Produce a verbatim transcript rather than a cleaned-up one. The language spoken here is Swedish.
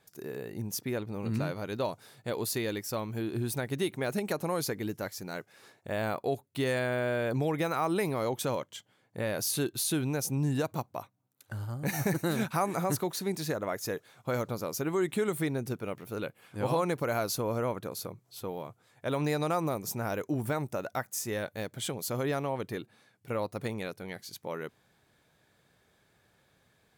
eh, inspel på Nordnet mm. Live här idag eh, och se liksom hur, hur snacket gick. Men jag tänker att han har ju säkert lite aktienerv. Eh, och eh, Morgan Alling har jag också hört. Eh, Su- Sunes nya pappa. han, han ska också vara intresserad av aktier, har jag hört någonstans. Så det vore kul att få in den typen av profiler. Ja. Och hör ni på det här så hör av er till oss. Så, eller om ni är någon annan sån här oväntad aktieperson så hör gärna av er till prata pengar att unga aktiesparare.